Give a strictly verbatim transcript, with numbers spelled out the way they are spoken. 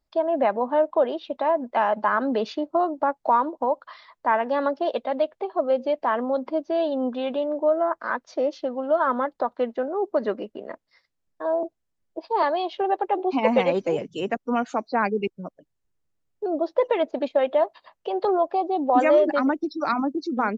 কে আমি ব্যবহার করি, সেটা দা- দাম বেশি হোক বা কম হোক, তার আগে আমাকে এটা দেখতে হবে যে তার মধ্যে যে ইনগ্রেডিয়েন্ট গুলো আছে সেগুলো আমার ত্বকের জন্য উপযোগী কিনা। আহ, হ্যাঁ, আমি আসলে ব্যাপারটা বুঝতে হ্যাঁ হ্যাঁ, পেরেছি। এটাই আর কি, এটা তোমার সবচেয়ে আগে দেখতে হবে। হুম, বুঝতে পেরেছি বিষয়টা। কিন্তু লোকে যে বলে যেমন যে, আমার কিছু আমার কিছু হুম,